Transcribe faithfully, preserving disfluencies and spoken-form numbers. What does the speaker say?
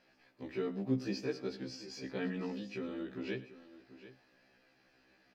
Donc euh, beaucoup de tristesse parce que c'est quand même une envie que, que j'ai.